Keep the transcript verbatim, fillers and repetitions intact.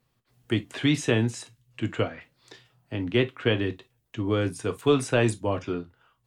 Pick three cents to try and get credit towards a full-size bottle